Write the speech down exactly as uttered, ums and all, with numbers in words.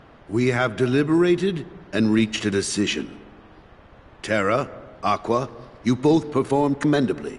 We have deliberated and reached a decision. Terra, Aqua, you both performed commendably.